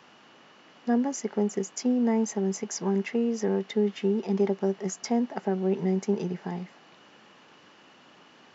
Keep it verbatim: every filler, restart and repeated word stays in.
Number sequence IS T nine seven six one three Zero two G and Date of birth IS tenth February nineteen eighty five